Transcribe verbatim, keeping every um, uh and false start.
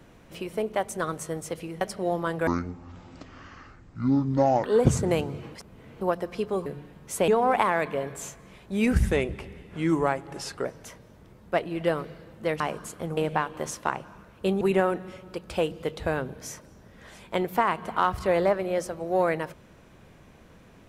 If you think that's nonsense, if you that's warmongering, you're not listening to what the people say. Your arrogance, you think you write the script, but you don't. There's fights and way about this fight. And we don't dictate the terms. In fact, after eleven years of war in Afghanistan,